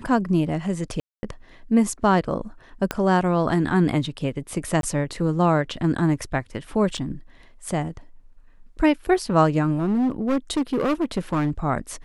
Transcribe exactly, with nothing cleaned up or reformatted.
Cognita hesitated. Miss Bydel, a collateral and uneducated successor to a large and unexpected fortune, said, "Pray, first of all, young woman, what took you over to foreign parts?